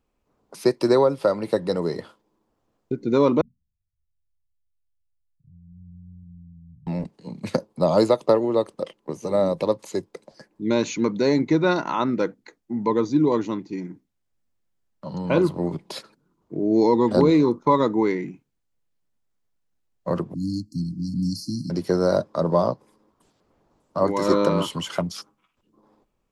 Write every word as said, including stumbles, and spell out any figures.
ست دول في أمريكا الجنوبية. ست دول بس. م- أنا عايز أكتر أقول أكتر، بس أنا طلبت ستة. ماشي، مبدئيا كده عندك برازيل وارجنتين. حلو. مظبوط. حلو. واوروجواي وباراجواي. أورجواي، تونسي، دي كده أربعة. أنا قلت ستة، و... مش مش خمسة.